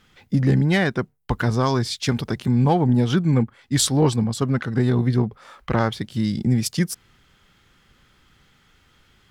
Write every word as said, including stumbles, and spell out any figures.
И для меня это показалось чем-то таким новым, неожиданным и сложным, особенно когда я увидел про всякие инвестиции.